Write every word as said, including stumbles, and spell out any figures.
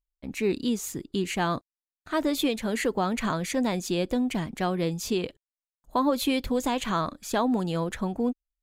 致一死一伤。哈德逊城市广场圣诞节灯展招人气，皇后区屠宰场小母牛成功